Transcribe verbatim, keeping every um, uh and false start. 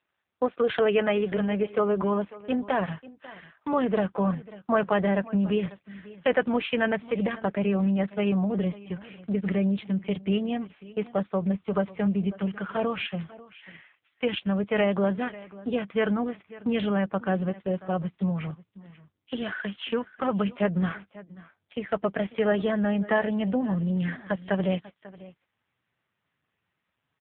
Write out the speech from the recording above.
Услышала я наигранно веселый голос Интара. «Мой дракон, мой подарок небес. Этот мужчина навсегда покорил меня своей мудростью, безграничным терпением и способностью во всем видеть только хорошее». Спешно вытирая глаза, я отвернулась, не желая показывать свою слабость мужу. «Я хочу побыть одна», — тихо попросила я, но Интара не думал меня оставлять.